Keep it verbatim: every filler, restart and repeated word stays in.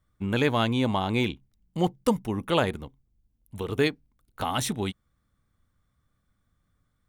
ഇന്നലെ വാങ്ങിയ മാങ്ങയിൽ മൊത്തം പുഴുക്കളായിരുന്നു. വെറുതെ കാശ് പോയി.